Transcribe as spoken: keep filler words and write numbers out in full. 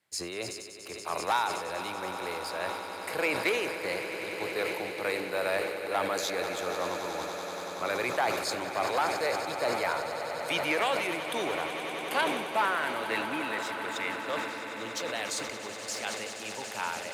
Sì, che parlate la lingua inglese, credete di poter comprendere la magia di Giordano Bruno, ma la verità è che se non parlate italiano, vi dirò addirittura campano del millecinquecento, non c'è verso che voi possiate evocare